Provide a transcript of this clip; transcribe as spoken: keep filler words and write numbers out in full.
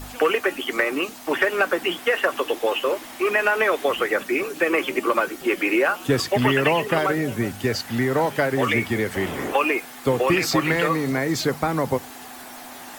πολύ πετυχημένη, που θέλει να πετύχει και σε αυτό το πόστο. Είναι ένα νέο πόστο για αυτή, δεν έχει διπλωματική εμπειρία. Και σκληρό καρύδι, και σκληρό καρύδι, κύριε φίλε. Πολύ. Το πολύ, τι πολύ, σημαίνει το... να είσαι πάνω από